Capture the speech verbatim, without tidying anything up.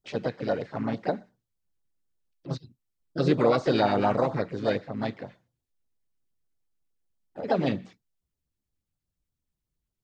chata que la de Jamaica. No sé, no sé si probaste la, la roja, que es la de Jamaica. Exactamente.